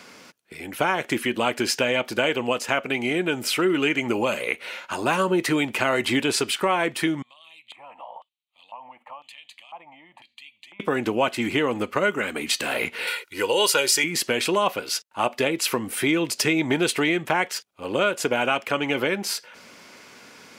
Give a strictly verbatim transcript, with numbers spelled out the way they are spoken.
In fact, if you'd like to stay up to date on what's happening in and through Leading the Way, allow me to encourage you to subscribe to my journal. Along with content guiding you to dig deeper into what you hear on the program each day, you'll also see special offers, updates from field team ministry impacts, alerts about upcoming events,